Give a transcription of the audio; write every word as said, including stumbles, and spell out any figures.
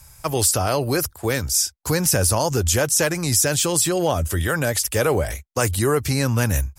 Travel style with Quince. Quince has all the jet-setting essentials you'll want for your next getaway, like European linen,